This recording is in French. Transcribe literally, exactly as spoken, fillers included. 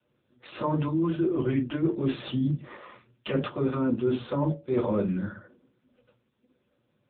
cent douze rue deux Aussy, quatre-vingts, deux cents Péronne.